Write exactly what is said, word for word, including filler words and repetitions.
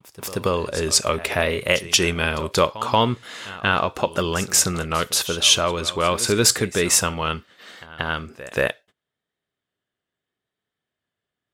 comfortable is okay at gmail dot com. Uh, I'll pop the links in the notes for the show as well. So this could be someone um, that